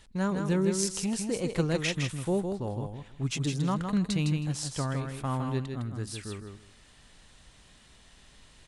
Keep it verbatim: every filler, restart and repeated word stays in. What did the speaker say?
Now, now there is scarcely a collection of folklore which does not contain a story founded on this root.